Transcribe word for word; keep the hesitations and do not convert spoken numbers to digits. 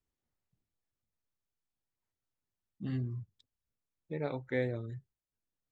Ừ, thế là ok rồi.